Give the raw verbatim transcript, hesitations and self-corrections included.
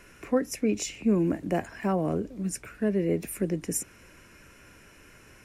Reports reached Hume that Howell was credited for the dismissal.